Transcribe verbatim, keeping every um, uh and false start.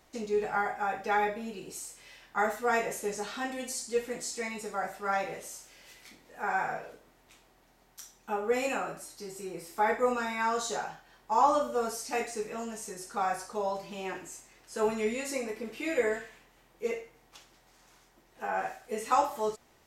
due to our, uh, diabetes, arthritis. There's a hundred different strains of arthritis. Uh, uh, Raynaud's disease, fibromyalgia, all of those types of illnesses cause cold hands. So when you're using the computer, it uh, is helpful